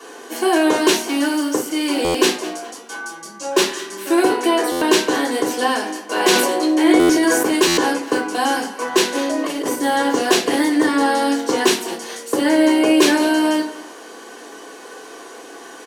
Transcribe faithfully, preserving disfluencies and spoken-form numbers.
First you see fruit gets ripe and it's love bites an angel sits up above. It's never enough just to say